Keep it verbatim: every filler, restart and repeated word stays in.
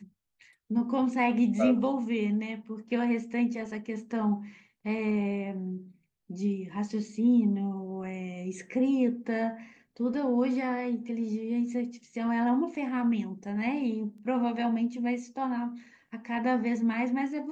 não consegue desenvolver, né? Porque o restante, essa questão é, de raciocínio, é, escrita, tudo hoje a inteligência artificial ela é uma ferramenta, né? E provavelmente vai se tornar a cada vez mais, mais